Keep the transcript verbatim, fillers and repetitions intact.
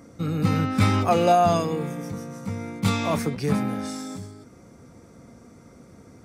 our love, our forgiveness.